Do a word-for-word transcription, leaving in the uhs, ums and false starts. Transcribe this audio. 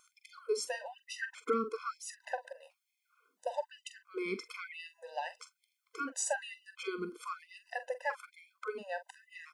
It was their own ship around the house in company. The Hobbit had made carrying the light, Lord Sully in the German fire, and the cavalry bringing up the rear.